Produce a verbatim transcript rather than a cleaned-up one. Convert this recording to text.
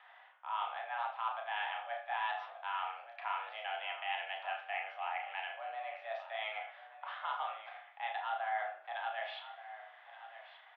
Um, and then on top of that, and with that, um, comes, you know, the abandonment of things like men and women existing, um, and other, and other sh-